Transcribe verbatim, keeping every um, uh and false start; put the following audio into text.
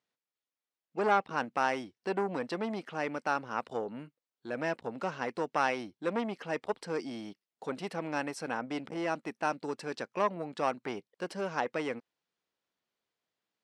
เวลาผ่านไปแต่ดูเหมือนจะไม่มีใครมาตามหาผมและแม่ผมก็หายตัวไปและไม่มีใครพบเธออีกคนที่ทำงานในสนามบินพยายามติดตามตัวเธอจากกล้องวงจรปิดแต่เธอหายไปอย่าง